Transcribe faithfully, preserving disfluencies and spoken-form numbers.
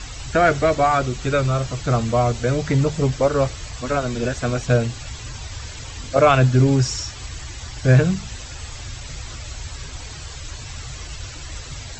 نستوعب بقى بعض وكده ونعرف اكتر عن بعض. بقى ممكن نخرج بره بره عن المدرسة مثلا، بره عن الدروس، فاهم؟